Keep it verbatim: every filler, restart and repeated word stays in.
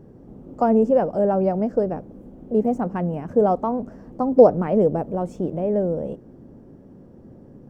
กรณีที่แบบเออเรายังไม่เคยแบบมีเพศสัมพันธ์เนี้ยคือเราต้องต้องตรวจไหมหรือแบบเราฉีดได้เลย